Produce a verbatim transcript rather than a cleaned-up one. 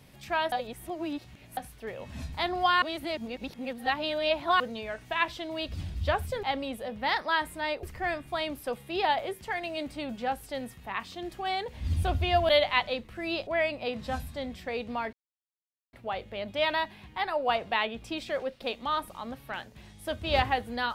Trust easily us through. N Y visit New York Fashion Week. Justin Emmy's event last night with current flame Sophia is turning into Justin's fashion twin. Sophia was at a pre wearing a Justin trademark white bandana and a white baggy t-shirt with Kate Moss on the front. Sophia has not